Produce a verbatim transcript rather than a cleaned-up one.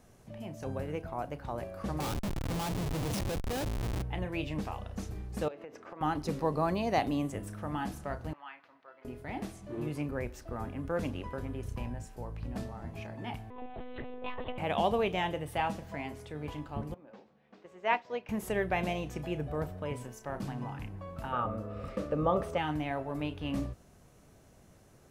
Okay, so what do they call it? They call it Cremant. Cremant is the descriptor, and the region follows. So if it's Cremant de Bourgogne, that means it's Cremant sparkling wine from Burgundy, France, mm-hmm. using grapes grown in Burgundy. Burgundy is famous for Pinot Noir and Chardonnay. Head all the way down to the south of France to a region called Limoux. This is actually considered by many to be the birthplace of sparkling wine. Um, the monks down there were making